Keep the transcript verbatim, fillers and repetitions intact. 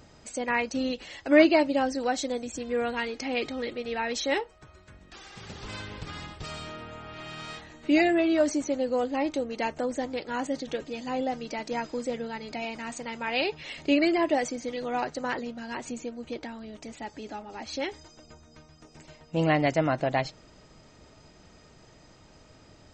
စနေနေ့ထိအမေရိကန်ပြည်ထောင်စုဝါရှင်တန်ဒီစီမြို့တော်ကနေတိုက်ရိုက်ထုတ်လွှင့်ပေးနေပါပြီရှင်။ဗီအိုအေရေဒီယိုအစီအစဉ်တွေကိုလှိုင်းတူမီတာသုံး၂ ၅၁တို့ပြင်လှိုင်းလက်မီတာ၁၉၀တို့ကနေတိုက်ရိုက်နားဆင်နိုင်ပါတယ်။ဒီကနေ့ညအတွက်အစီအစဉ်တွေကိုတော့ကျမအလီမာကအစီအစဉ်မှုဖြစ်တောင်းယူတင်ဆက်ပေးသွားမှာပါရှင်။မင်္ဂလာညချမ်းပါတော်တာ